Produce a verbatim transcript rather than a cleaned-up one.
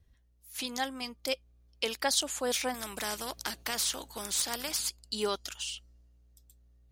Finalmente, el caso fue renombrado a Caso González y otros.